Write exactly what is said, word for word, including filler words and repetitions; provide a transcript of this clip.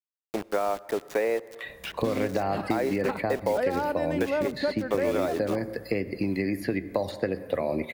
Corredati, di recapiti telefonici, sito internet ed indirizzo di posta elettronica.